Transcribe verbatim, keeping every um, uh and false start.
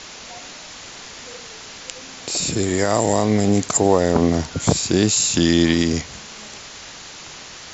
сериал анна николаевна все серии